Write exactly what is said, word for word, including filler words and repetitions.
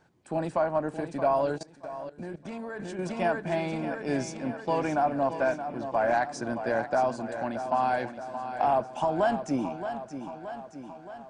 two thousand five hundred fifty dollars. Newt Gingrich's campaign is imploding. I don't know if that was by accident there. one thousand twenty-five. Uh, Pawlenty.